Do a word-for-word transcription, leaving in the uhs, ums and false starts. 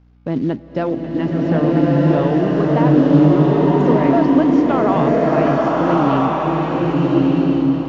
but don't necessarily know what that means. So first, let's start off by explaining